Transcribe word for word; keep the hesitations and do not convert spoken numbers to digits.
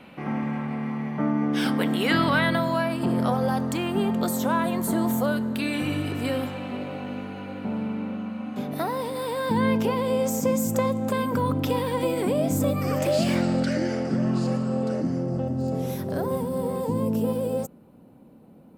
When you went away, all I did was trying to forgive you. ¿Qué hiciste? Tengo que vivir sin ti.